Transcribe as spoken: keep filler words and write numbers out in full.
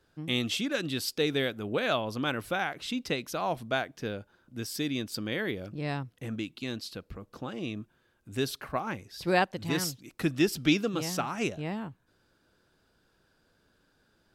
Mm-hmm. And she doesn't just stay there at the well. As a matter of fact, she takes off back to the city in Samaria yeah. and begins to proclaim this Christ. Throughout the town. This, could this be the Messiah? Yeah. yeah.